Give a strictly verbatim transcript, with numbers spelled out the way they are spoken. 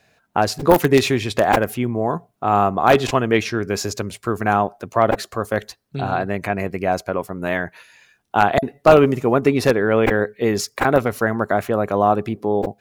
Uh, so the goal for this year is just to add a few more. Um, I just want to make sure the system's proven out, the product's perfect, mm-hmm. uh, and then kind of hit the gas pedal from there. Uh, and by the way, Mithika, one thing you said earlier is kind of a framework I feel like a lot of people